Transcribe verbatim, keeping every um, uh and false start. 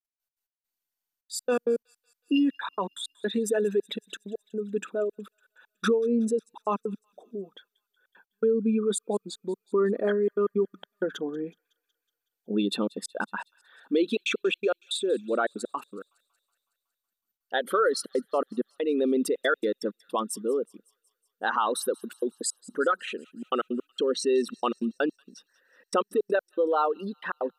So each house that is elevated to one of the twelve joins as part of your court will be responsible for an area of your territory. Leotonis asked, making sure she understood what I was offering. At first, I thought of dividing them into areas of responsibility. A house that would focus on production, one on resources, one on dungeons. Something that would allow each house